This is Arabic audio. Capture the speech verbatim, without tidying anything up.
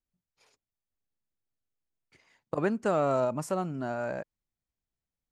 طب انت مثلا